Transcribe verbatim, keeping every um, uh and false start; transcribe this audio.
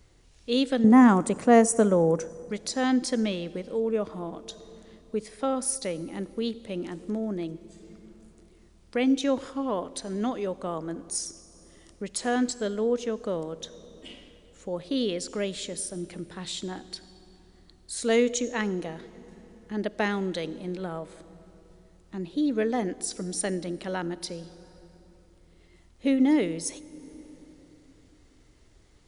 Even now, declares the Lord, return to me with all your heart, with fasting and weeping and mourning. Rend your heart and not your garments. Return to the Lord your God, for he is gracious and compassionate, slow to anger and abounding in love, and he relents from sending calamity. Who knows?